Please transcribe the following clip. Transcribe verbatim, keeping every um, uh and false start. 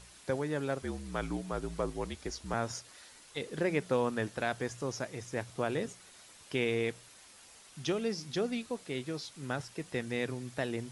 te voy a hablar de un Maluma, de un Bad Bunny, que es más eh, reggaetón, el trap, estos este, actuales, que yo les yo digo que ellos, más que tener un talento